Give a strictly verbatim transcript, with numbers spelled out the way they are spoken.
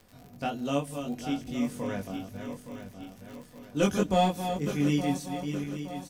That love will keep you forever. Look above if you need it.